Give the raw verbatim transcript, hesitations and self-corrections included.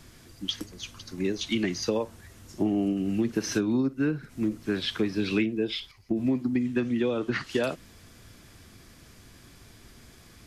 como todos os portugueses, e nem só, um, muita saúde, muitas coisas lindas, o mundo ainda melhor do que há.